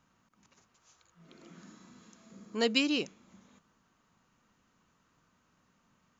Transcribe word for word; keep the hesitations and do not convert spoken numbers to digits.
набери